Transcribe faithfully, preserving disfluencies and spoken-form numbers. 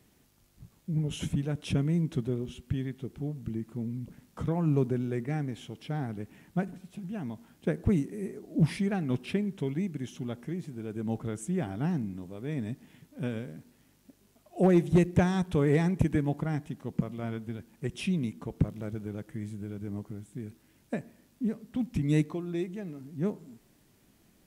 uno sfilacciamento dello spirito pubblico, un crollo del legame sociale. Ma abbiamo, cioè, qui eh, usciranno cento libri sulla crisi della democrazia all'anno, va bene? Eh, o è vietato, è antidemocratico parlare, della, è cinico parlare della crisi della democrazia. Eh, io, tutti i miei colleghi hanno... Io,